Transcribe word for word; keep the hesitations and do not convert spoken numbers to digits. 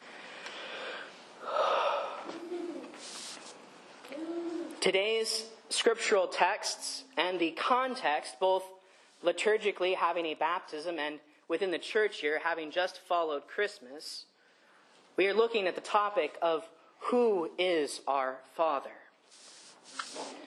Today's scriptural texts and the context, both liturgically having a baptism and within the church year having just followed Christmas, we are looking at the topic of who is our Father.